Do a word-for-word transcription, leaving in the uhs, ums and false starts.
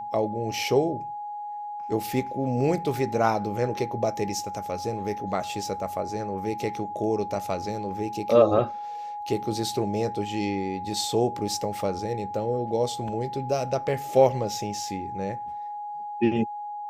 algum show, eu fico muito vidrado vendo o que que o baterista tá fazendo, ver o que o baixista tá fazendo, ver o que que o coro tá fazendo, ver o que que o, Aham. que que os instrumentos de, de sopro estão fazendo. Então eu gosto muito da, da performance em si, né? Sim.